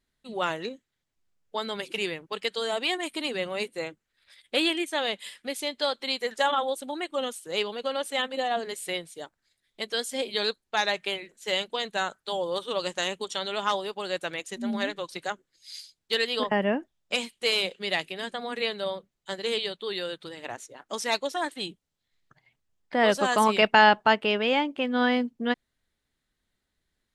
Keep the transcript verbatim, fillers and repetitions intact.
igual cuando me escriben, porque todavía me escriben, ¿oíste? Ella, Elizabeth, me siento triste, chama, vos, vos me conocés, vos me conocés a mí de la adolescencia. Entonces, yo, para que se den cuenta todos los que están escuchando los audios, porque también existen mujeres Ujú. tóxicas, yo le digo, Claro. este, mira, aquí nos estamos riendo, Andrés y yo tuyo, de tu desgracia. O sea, cosas así, Claro, co- cosas como que así. para que vean que no es, no